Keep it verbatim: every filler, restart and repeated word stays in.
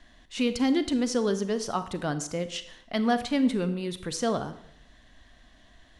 She attended to Miss Elizabeth's octagon stitch and left him to amuse Priscilla.